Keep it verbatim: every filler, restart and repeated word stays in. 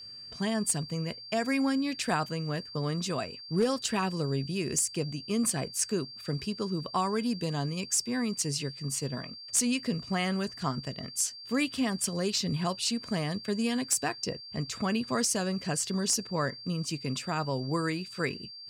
Plan something that everyone you're traveling with will enjoy. Real traveler reviews give the inside scoop from people who've already been on the experiences you're considering, so you can plan with confidence. Free cancellation helps you plan for the unexpected, and twenty-four seven customer support means you can travel worry-free.